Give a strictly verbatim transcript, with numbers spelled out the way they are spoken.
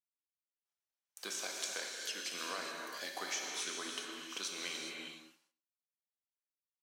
The fact that you can write equations the way you do doesn't mean